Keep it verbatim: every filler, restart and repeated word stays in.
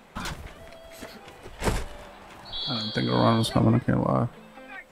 I didn't think a run was coming, I can't lie.